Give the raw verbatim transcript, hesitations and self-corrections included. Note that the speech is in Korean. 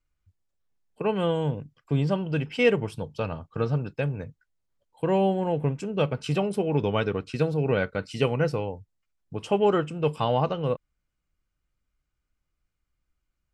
그러면 그 임산부들이 피해를 볼 수는 없잖아. 그런 사람들 때문에. 그러므로 그럼 좀 더 약간 지정석으로 너 말대로 지정석으로 약간 지정을 해서 뭐 처벌을 좀 더 강화하던가